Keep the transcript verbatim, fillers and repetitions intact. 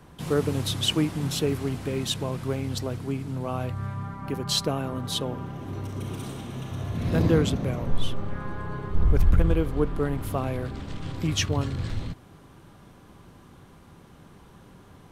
Bourbon, its sweetened, savory base, while grains like wheat and rye give it style and soul. Then there's the barrels, with primitive wood-burning fire, each one